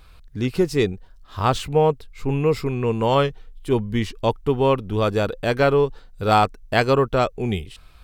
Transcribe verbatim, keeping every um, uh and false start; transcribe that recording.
লিখেছেন হাসমত শূন্য শূন্য নয় চব্বিশ অক্টোবর দুহাজার এগারো রাত এগারোটা উনিশ